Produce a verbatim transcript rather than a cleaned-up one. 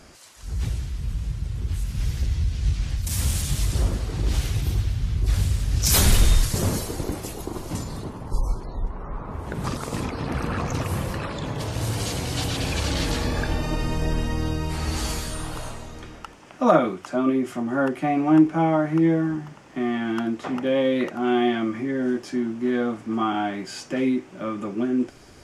Hello, Tony from Hurricane Wind Power here, and today I am here to give my state of the wind